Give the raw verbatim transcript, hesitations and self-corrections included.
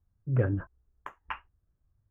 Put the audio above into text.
Ghana.